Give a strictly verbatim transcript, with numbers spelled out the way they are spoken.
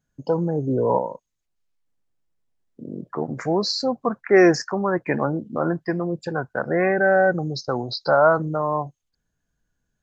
medio mm, confuso porque es como de que no, no le entiendo mucho la carrera, no me está gustando.